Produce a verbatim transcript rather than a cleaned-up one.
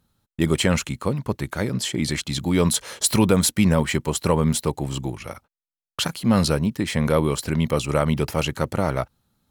Jego ciężki koń, potykając się i ześlizgując, z trudem wspinał się po stromym stoku wzgórza. Krzaki manzanity sięgały ostrymi pazurami do twarzy kaprala,